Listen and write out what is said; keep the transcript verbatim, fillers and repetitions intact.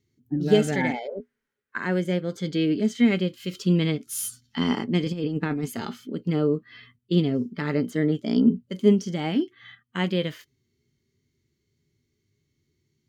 yesterday, that. I was able to do, yesterday I did fifteen minutes uh, meditating by myself with no, you know, guidance or anything. But then today I did a